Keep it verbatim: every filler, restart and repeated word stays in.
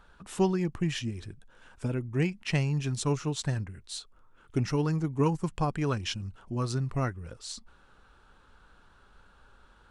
fully appreciated that a great change in social standards, controlling the growth of population, was in progress.